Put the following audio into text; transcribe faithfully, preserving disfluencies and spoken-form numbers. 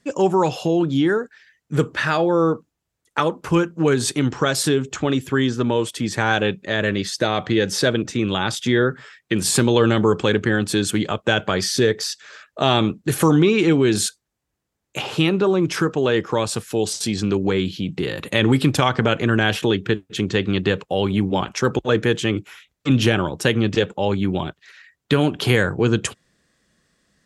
over a whole year, the power output was impressive. twenty-three is the most he's had at, at any stop. He had seventeen last year in similar number of plate appearances. We upped that by six. Um, for me, it was handling triple A across a full season the way he did. And we can talk about international league pitching taking a dip all you want. triple A pitching in general, taking a dip all you want. Don't care with a